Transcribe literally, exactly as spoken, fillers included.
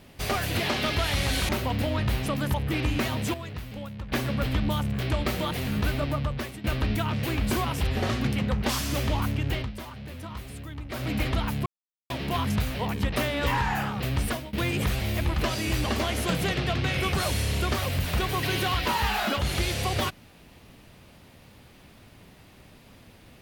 So this P D L joint, point the finger if you must, don't fuss. Live the revelation of the God we trust. We came to rock the walk and then talk the talk, screaming everyday life for box. Are you down? Yeah! So are we, everybody in the place, listen to me. The roof, the roof, the roof is on. No need for my